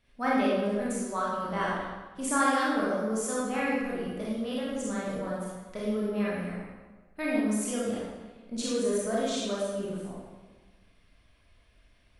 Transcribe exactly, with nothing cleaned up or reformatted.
One day when the prince was walking about, he saw a young girl who was so very pretty that he made up his mind at once that he would marry her. Her name was Celia, and she was as good as she was beautiful.